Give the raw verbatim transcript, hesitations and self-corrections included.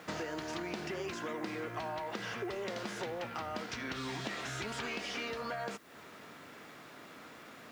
Been three days where we're all waiting for our doom. Seems we humans